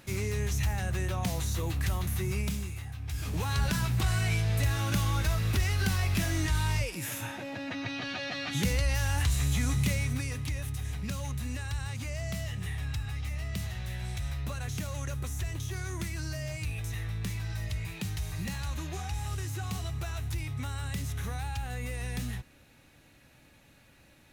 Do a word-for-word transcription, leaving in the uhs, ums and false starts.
Ears have it all so comfy, while I bite down on a bit like a knife. Yeah, you gave me a gift, no denying, but I showed up a century late. Now the world is all about deep minds crying.